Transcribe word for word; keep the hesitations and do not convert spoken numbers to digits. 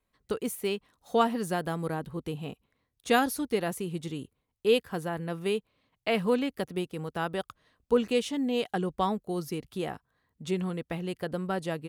تو اس سے خواہر زادہ مراد ہوتے ہیں چار سو تراسی ہجری ایک ہزار نوے ایہولے کتبے کے مطابق پُلکیشن نے الوپاؤں کو زیر کیا جنہوں نے پہلے کدمبا جاگیر